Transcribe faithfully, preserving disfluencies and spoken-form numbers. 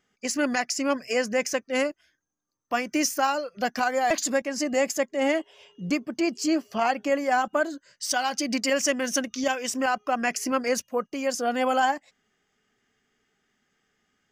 इसमें maximum age देख सकते हैं पैंतीस साल रखा गया। नेक्स्ट वैकेंसी देख सकते हैं डिप्टी चीफ फायर के लिए, यहाँ पर सारा चीज डिटेल से मेंशन किया। इसमें आपका मैक्सिमम एज फोर्टी इयर्स रहने वाला है।